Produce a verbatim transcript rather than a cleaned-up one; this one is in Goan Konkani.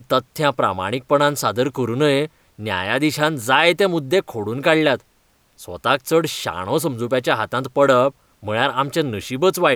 तथ्यां प्रामाणीकपणान सादर करूनय न्यायाधीशान जायते मुद्दे खोडून काडल्यात. स्वताक चड शाणो समजूप्याच्या हातांत पडप म्हळ्यार आमचें नशीबच वायट.